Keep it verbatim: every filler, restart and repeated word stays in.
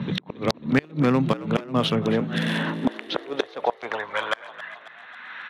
பெற்றுக் கொள்கிறோம். மேலும் மேலும் பல நாசங்களையும் சர்வதேச கோப்பைகளையும் வெல்ல